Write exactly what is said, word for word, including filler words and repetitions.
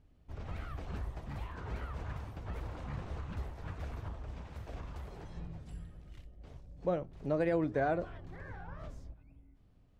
Bueno, no quería ultear.